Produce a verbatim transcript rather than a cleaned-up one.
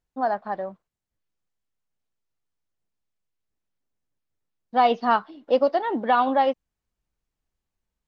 वाला खा रहे हो? राइस, हाँ। एक होता है ना ब्राउन राइस।